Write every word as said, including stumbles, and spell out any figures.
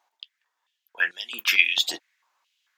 When many Jews did